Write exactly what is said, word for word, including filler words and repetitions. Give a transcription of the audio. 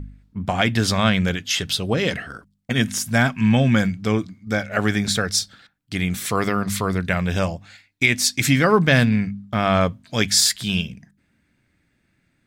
by design that it chips away at her. And it's that moment though that everything starts getting further and further down the hill. It's if you've ever been uh, like skiing